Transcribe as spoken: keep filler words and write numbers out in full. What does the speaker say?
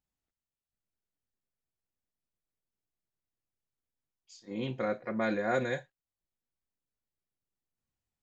Sim, para trabalhar, né.